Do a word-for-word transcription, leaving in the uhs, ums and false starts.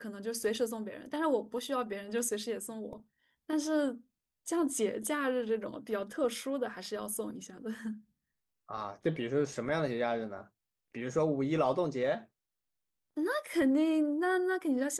可能就随时送别人，但是我不需要别人就随时也送我。但是像节假日这种比较特殊的，还是要送一下的。啊，就比如说什么样的节假日呢？比如说五一劳动节。那肯定，那那肯定要想